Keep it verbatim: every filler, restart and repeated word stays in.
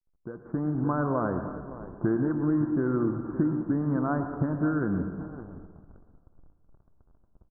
that changed my life, to enable me to cease being an I-Kenter and